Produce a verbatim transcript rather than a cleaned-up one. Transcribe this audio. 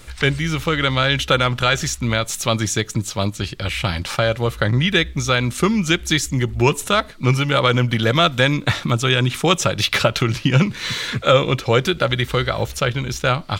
Wenn diese Folge der Meilensteine am dreißigsten März zweitausendsechsundzwanzig erscheint, feiert Wolfgang Niedecken seinen fünfundsiebzigsten Geburtstag. Nun sind wir aber in einem Dilemma, denn man soll ja nicht vorzeitig gratulieren. Und heute, da wir die Folge aufzeichnen, ist der